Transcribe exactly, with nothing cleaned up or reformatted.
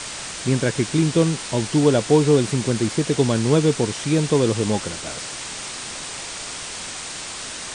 mientras que Clinton obtuvo el apoyo del cincuenta y siete coma nueve por ciento de los demócratas.